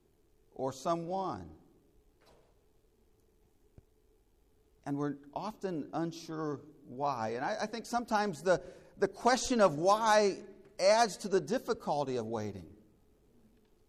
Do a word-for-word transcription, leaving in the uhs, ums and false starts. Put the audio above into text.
or someone. And we're often unsure why. And I, I think sometimes the, the question of why adds to the difficulty of waiting.